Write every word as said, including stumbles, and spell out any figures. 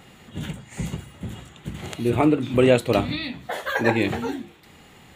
दिखा अंदर बढ़िया थोड़ा देखिए।